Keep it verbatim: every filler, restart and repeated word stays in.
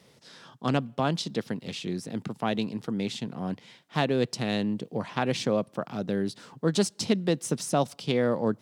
on a bunch of different issues and providing information on how to attend or how to show up for others, or just tidbits of self-care or